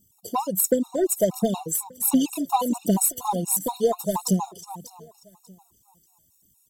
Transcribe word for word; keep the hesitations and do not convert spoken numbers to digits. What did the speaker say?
Cloud Spin hurts their pros, so you can find the best price for your project.